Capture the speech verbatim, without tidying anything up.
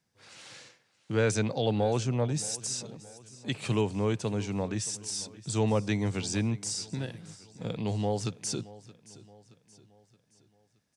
Wij zijn allemaal journalist. Ik geloof nooit dat een journalist zomaar dingen verzint. Nee. Uh, nogmaals, het, het